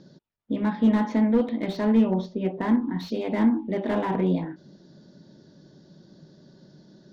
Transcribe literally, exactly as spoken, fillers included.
Imajinatzen dut esaldi guztietan, hasieran, letra larria.